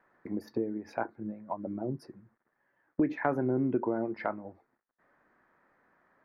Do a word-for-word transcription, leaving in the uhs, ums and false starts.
mysterious happening on the mountain, which has an underground channel.